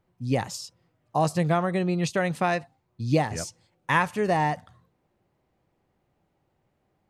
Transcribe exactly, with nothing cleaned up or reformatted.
Yes. Austin and Gummer going to be in your starting five? Yes. Yep. After that,